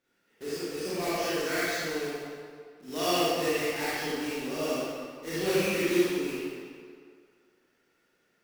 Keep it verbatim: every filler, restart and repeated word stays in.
It's, it's about transactional love than actual being love. It's what he can do for me.